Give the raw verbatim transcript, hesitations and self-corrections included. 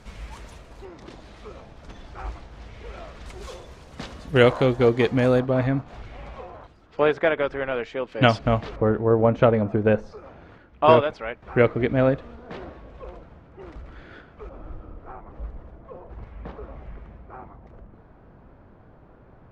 Ryoko, go get meleeed by him. Well, he's got to go through another shield phase. No, no, we're we're one-shotting him through this. Oh, Ryoko, that's right. Ryoko, get meleeed.